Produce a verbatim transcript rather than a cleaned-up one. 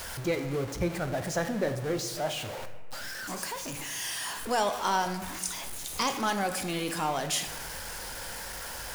get your take on that, because I think that's very special. Okay. Well, um, at Monroe Community College,